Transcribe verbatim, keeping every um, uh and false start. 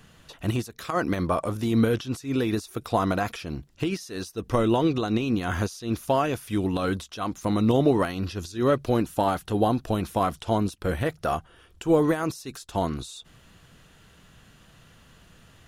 and he's a current member of the Emergency Leaders for Climate Action. He says the prolonged La Niña has seen fire fuel loads jump from a normal range of zero point five to one point five tonnes per hectare to around six tonnes.